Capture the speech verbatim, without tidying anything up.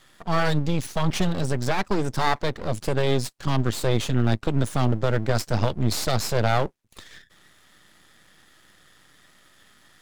R and D function is exactly the topic of today's conversation, and I couldn't have found a better guest to help me suss it out.